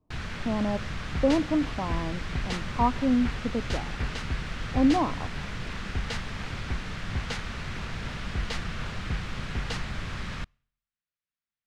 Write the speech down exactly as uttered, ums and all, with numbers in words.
Panic, Phantom Clowns, and Talking to the Dead. And now,